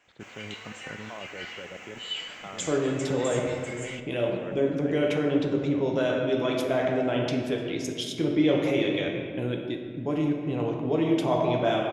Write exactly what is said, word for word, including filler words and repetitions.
turn into like, you know, they're they're gonna turn into the people that we liked back in the nineteen fifties. It's just gonna be okay again. And it, it- what are you, you know, like, what are you talking about?